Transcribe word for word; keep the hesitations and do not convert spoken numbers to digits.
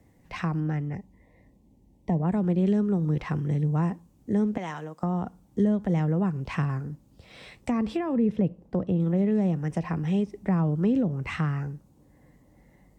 ทำมันอะแต่ว่าเราไม่ได้เริ่มลงมือทำเลยหรือว่าเริ่มไปแล้วแล้วก็เลิกไปแล้วระหว่างทางการที่เรารีเฟล็กตัวเองเรื่อยๆมันจะทำให้เราไม่หลงทาง